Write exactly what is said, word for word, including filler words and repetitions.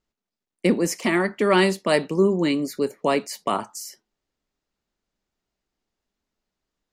It was characterized by blue wings with white spots.